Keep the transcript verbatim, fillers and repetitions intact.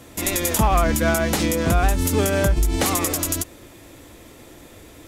Hard out here, I swear.